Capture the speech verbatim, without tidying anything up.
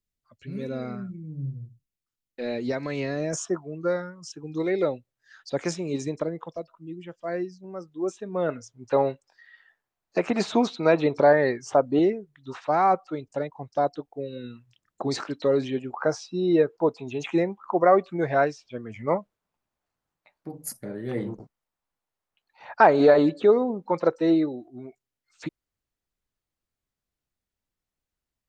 A primeira. Hum. É, e amanhã é a segunda, o segundo leilão. Só que assim, eles entraram em contato comigo já faz umas duas semanas. Então, é aquele susto, né, de entrar, saber do fato, entrar em contato com, com escritórios de advocacia. Pô, tem gente querendo cobrar oito mil reais, já imaginou? Putz, cara, e aí? Ah, e aí que eu contratei o, o